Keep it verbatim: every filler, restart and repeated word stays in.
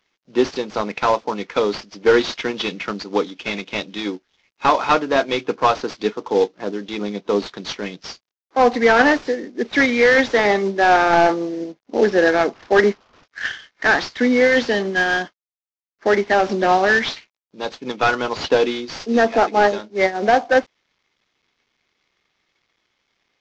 distance on the California coast. It's very stringent in terms of what you can and can't do. How, how did that make the process difficult, Heather, dealing with those constraints? Well, to be honest, the three years and, um, what was it, about forty, gosh, three years and uh, forty thousand dollars. And that's been environmental studies? And that's not my, yeah, that's, that's